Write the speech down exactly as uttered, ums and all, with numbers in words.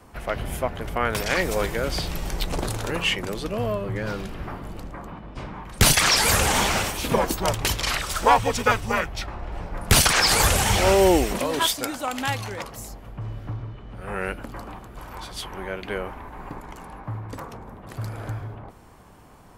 If I can fucking find an angle, I guess. Alright, she knows it all again. Stop, stop! Drop onto that ledge! Oh, oh, we have snap. to use our mag grips. Alright. That's what we gotta do.